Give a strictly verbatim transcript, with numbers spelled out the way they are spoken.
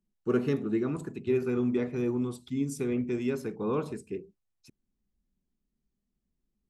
Por ejemplo, digamos que te quieres dar un viaje de unos quince veinte días a Ecuador, si es que